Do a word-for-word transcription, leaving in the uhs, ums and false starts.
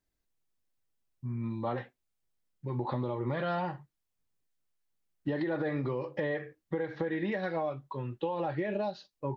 Mm, Vale, voy buscando la primera. Y aquí la tengo. Eh, ¿preferirías acabar con todas las guerras o